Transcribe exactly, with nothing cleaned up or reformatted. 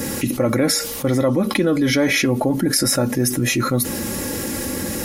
Ведь прогресс в разработке надлежащего комплекса соответствующих инструментов